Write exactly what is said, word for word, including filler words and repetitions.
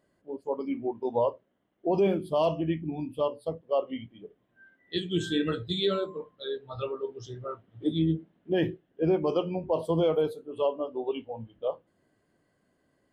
Postmortem ਦੀ report ਤੋਂ ਬਾਅਦ ਉਹਦੇ ਅਨੁਸਾਰ ਜਿਹੜੀ ਕਾਨੂੰਨ ਅਨੁਸਾਰ ਸਖਤ ਕਾਰਵਾਈ ਕੀਤੀ ਜਾਵੇ। ਇਹ ਕੋਈ ਸਟੇਟਮੈਂਟ ਦਿੱਤੀ ਹੈ ਮਦਰ ਵੱਲੋਂ ਕੋਈ ਸਟੇਟਮੈਂਟ ਦਿੱਤੀ ਗਈ? ਨਹੀਂ, ਇਹਦੇ ਮਦਰ ਨੂੰ ਪਰਸੋਂ ਦੇ ਸਾਡੇ ਐਸ ਐਚ ਓ ਸਾਹਿਬ ਨੇ ਦੋ ਵਾਰੀ ਫੋਨ ਕੀਤਾ